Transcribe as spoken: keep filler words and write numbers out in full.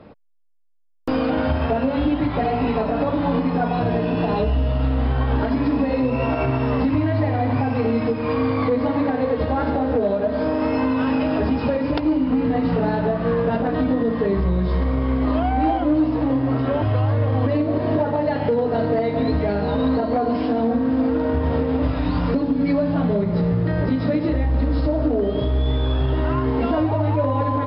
Kalian ngipit kayak kita, tapi mau jadi kamar dari tahu. Asik juga yuk. Gimana saya lagi sampai itu? Besok kita ada cepat quatro horas. Asik supaya saya nunggu na estrada, kata aqui com vocês hoje. Meu músico, tem um trabalhador da técnica, da produção, dormiu essa noite. A gente foi direto de um som no outro. E sabe como é que eu olho pra